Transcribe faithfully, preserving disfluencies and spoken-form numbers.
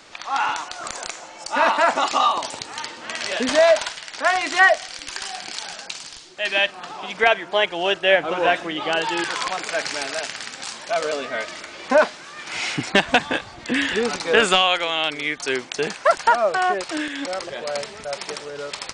Ah. Oh. Is it? Hey, is it? Hey, man, can you grab your plank of wood there and put it back where you got it, dude? Just one sec, man. That, that really hurt. This is all going on YouTube, too. Oh, shit. Grab the flag. Got to get rid of.